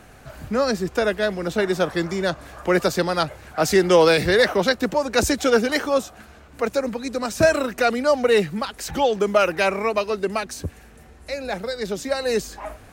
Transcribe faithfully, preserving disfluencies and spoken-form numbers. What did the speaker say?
¿no? Es estar acá en Buenos Aires, Argentina, por esta semana haciendo Desde Lejos. Este podcast hecho desde lejos para estar un poquito más cerca. Mi nombre es Max Goldenberg, arroba Goldenmax en las redes sociales.